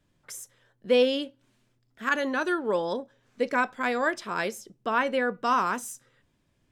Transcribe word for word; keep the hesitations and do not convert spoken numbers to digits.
They had another role that got prioritized by their boss